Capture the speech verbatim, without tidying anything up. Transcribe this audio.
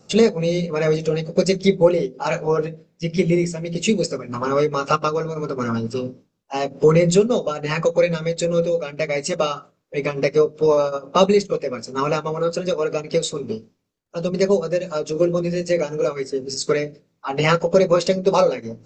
আসলে উনি মানে ওই যে টনি কক্কর যে কি বলে আর ওর যে কি লিরিক্স আমি কিছুই বুঝতে পারি না, মানে ওই মাথা পাগল মতো মনে হয় যে আহ, বোনের জন্য বা নেহা কক্করের নামের জন্য তো ও গানটা গাইছে বা ওই গানটা কেউ পাবলিশ করতে পারছে, না হলে আমার মনে হচ্ছে না যে ওর গান কেউ শুনবে। আর তুমি দেখো ওদের আহ, যুগলবন্দিতে যে গানগুলো হয়েছে বিশেষ করে আর নেহা কক্করের ভয়েসটা কিন্তু ভালো লাগে।